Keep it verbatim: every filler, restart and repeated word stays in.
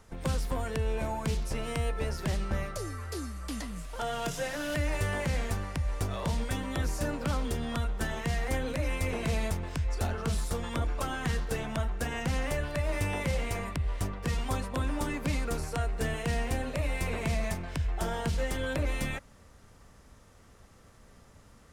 Позволю уйти без вины. Адели, у меня синдром модели. Схожу с ума по этой модели. Ты мой сбой, мой вирус, Адели, Адели.